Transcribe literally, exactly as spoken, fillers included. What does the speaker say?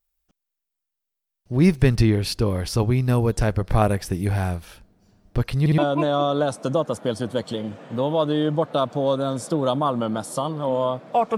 We've been to your store, so we know what type of products that you have. But can you... När jag läste dataspelsutveckling, då var det ju borta på den stora Malmömässan och arton